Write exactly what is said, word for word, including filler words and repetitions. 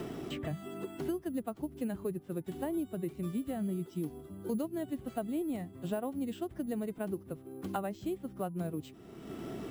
Ссылка для покупки находится в описании под этим видео на YouTube. Удобное приспособление, жаровня-решетка для морепродуктов, овощей со складной ручкой.